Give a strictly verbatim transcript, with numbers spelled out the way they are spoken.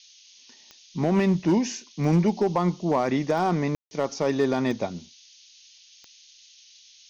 Momentuz, Munduko Bankua ari da administratzaile lanetan.